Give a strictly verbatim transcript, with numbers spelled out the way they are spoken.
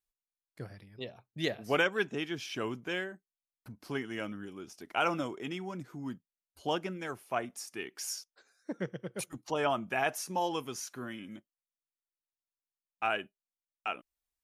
Go ahead, Ian. Yeah. Yes. Whatever they just showed there, completely unrealistic. I don't know anyone who would plug in their fight sticks to play on that small of a screen. I, I don't